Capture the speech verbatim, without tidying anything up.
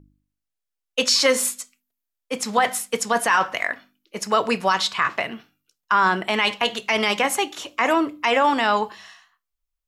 it's just, it's what's, it's what's out there. It's what we've watched happen. Um, and I, I, and I guess I, I don't, I don't know.